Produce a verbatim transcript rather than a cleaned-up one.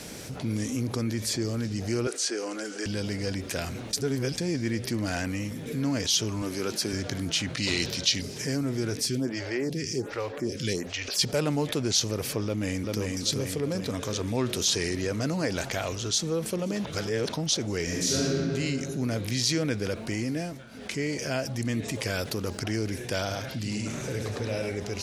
in condizioni di violazione della legalità. La violazione dei diritti umani non è solo una violazione dei principi etici, è una violazione di vere e proprie leggi. Si parla molto del sovraffollamento. Il sovraffollamento è una cosa molto seria, ma non è la causa. Il sovraffollamento è la conseguenza di una visione della pena che ha dimenticato la priorità di recuperare le persone.